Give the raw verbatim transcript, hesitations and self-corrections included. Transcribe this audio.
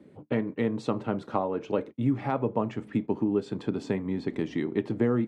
and, and sometimes college, like you have a bunch of people who listen to the same music as you. It's very